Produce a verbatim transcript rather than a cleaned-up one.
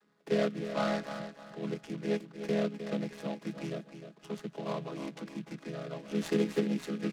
Perdu un pour le Québec, perdu connexion P P A. Ça c'est pour envoyer toutes les P P A. Alors je sélectionne sur des